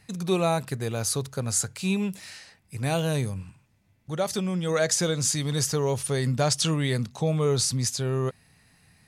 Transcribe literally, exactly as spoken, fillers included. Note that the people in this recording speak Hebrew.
גדולה כדי לעשות כאן עסקים. הנה הרעיון. Good afternoon, Your Excellency, Minister of Industry and Commerce, Mister